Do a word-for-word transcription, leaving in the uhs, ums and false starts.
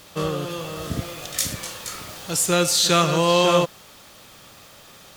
پس از شهادت